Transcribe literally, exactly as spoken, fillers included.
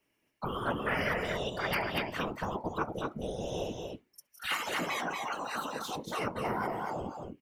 ก่อนหน้านี้ก็ยังเห็นทำตัวปกติดีแค่ยังไม่รู้ว่าคนคิดแบบนั้น